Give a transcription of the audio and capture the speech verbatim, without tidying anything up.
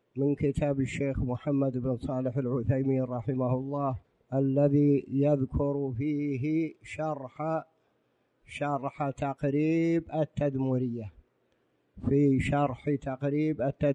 من كتاب الشيخ محمد بن صالح العثيمين رحمه الله الذي يذكر فيه شرح شرح تقريب التدمرية في شرح تقريب التدمرية